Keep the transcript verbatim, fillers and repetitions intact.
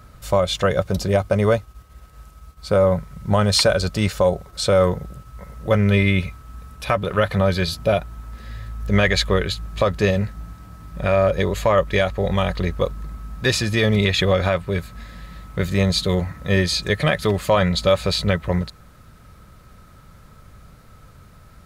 fires straight up into the app anyway. So mine is set as a default, so when the tablet recognises that the Megasquirt is plugged in, uh, it will fire up the app automatically. But this is the only issue I have with with the install, is it connects all fine and stuff, that's no problem.